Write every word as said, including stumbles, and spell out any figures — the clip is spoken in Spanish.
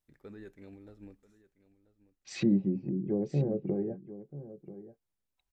Y cuando ya tengamos las motos. Sí, sí, sí, yo voy a tener otro día, yo voy a tener otro día.